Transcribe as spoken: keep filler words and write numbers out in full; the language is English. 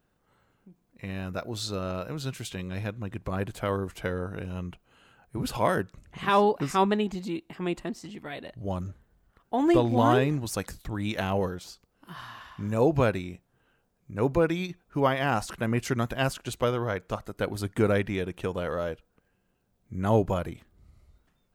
And that was uh, it was interesting. I had my goodbye to Tower of Terror, and it was hard. How it was, how many did you? How many times did you ride it? One. Only the one? line was like three hours. Nobody, nobody who I asked, and I made sure not to ask just by the ride, thought that that was a good idea to kill that ride. Nobody.